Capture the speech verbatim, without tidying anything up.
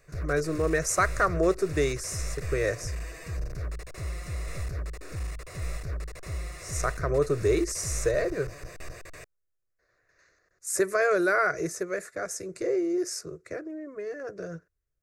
Mas o nome é Sakamoto Days, você conhece? Sakamoto Days? Sério? Você vai olhar e você vai ficar assim, que isso? Que anime merda.